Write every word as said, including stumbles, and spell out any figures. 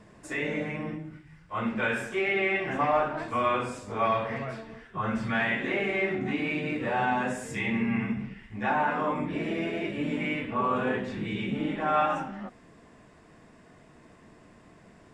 Und das Gehen hat was gebracht und mein Leben wieder Sinn. Darum geh ich bald wieder.